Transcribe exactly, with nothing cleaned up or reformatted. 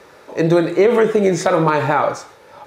and doing everything inside of my house.